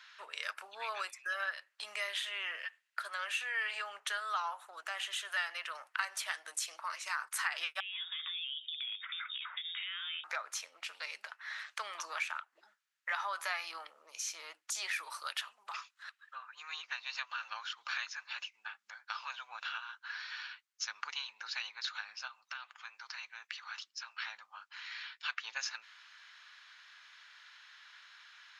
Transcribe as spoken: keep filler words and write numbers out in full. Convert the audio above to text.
不也，不过我觉得应该是可能是用真老虎，但是是在那种安全的情况下采样表情之类的动作啥的，然后再用那些技术合成吧。哦，因为感觉想把老鼠拍正还挺难的，然后如果它整部电影都在一个船上，大部分都在一个皮划艇上拍的话，它别的成